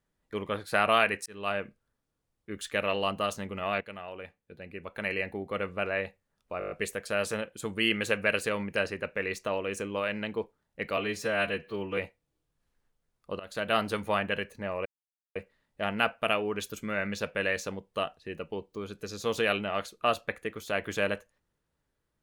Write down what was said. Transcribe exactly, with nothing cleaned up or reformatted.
julkaisitko sä raidit sillä yksi kerrallaan taas niin kuin ne aikana oli, jotenkin vaikka neljän kuukauden välein, vai pistätkö sä sen sun viimeisen version, mitä siitä pelistä oli silloin ennen kuin eka lisääri tuli? Otatko sä Dungeon Finderit, ne oli ihan näppärä uudistus myöhemmissä peleissä, mutta siitä puuttuu sitten se sosiaalinen aspekti, kun sä kyselet